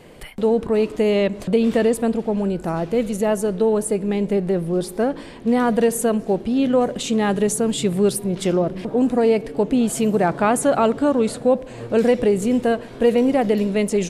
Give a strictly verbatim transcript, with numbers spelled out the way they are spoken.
Două proiecte de interes pentru comunitate, vizează două segmente de vârstă. Ne adresăm copiilor și ne adresăm și vârstnicilor. Un proiect Copiii singuri acasă, al cărui scop îl reprezintă prevenirea delinvenței